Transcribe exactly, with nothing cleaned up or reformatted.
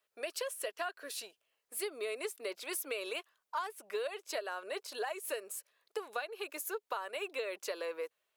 مےٚ چھےٚ سیٹھاہ خوشی ز میٲنس نیٚچوس میلہِ از گٲڑۍ چلاونٕچ لایسنس تہٕ وۄنۍ ہیٚکہ سہ پانے گٲڑۍ چلٲوتھ۔